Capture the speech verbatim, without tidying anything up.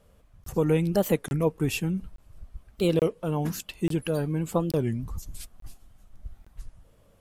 Following the second operation, Taylor announced his retirement from the ring.